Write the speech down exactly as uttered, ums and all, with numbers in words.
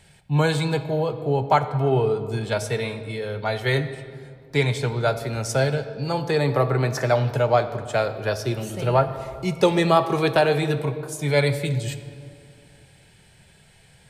mas ainda com a, com a parte boa de já serem uh, mais velhos, terem estabilidade financeira, não terem propriamente se calhar um trabalho porque já, já saíram Sim. do trabalho e estão mesmo a aproveitar a vida, porque se tiverem filhos